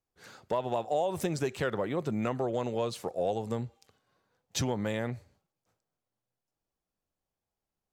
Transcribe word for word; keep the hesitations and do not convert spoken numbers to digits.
Blah, blah, blah. All the things they cared about. You know what the number one was for all of them? To a man?